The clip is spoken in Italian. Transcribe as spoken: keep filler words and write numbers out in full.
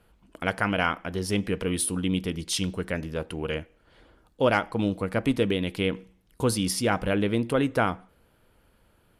Alla Camera, ad esempio, è previsto un limite di cinque candidature. Ora, comunque, capite bene che così si apre all'eventualità